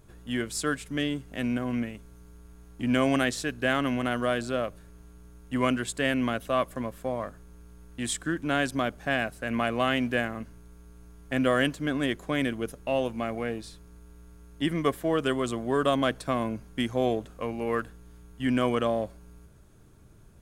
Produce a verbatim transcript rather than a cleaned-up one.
You have searched me and known me. You know when I sit down and when I rise up. You understand my thought from afar. You scrutinize my path and my lying down, and are intimately acquainted with all of my ways. Even before there was a word on my tongue, behold, O Lord, you know it all.